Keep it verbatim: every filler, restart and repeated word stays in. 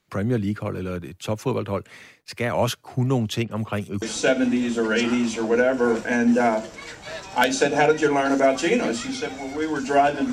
Premier League-hold eller et topfodboldhold skal også kunne nogle ting omkring seventies or eighties or whatever. And uh, I said, how did you learn about Geno? She said, well, we were driving